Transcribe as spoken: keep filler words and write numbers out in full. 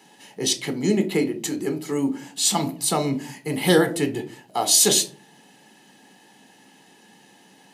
is communicated to them through some, some inherited uh, system.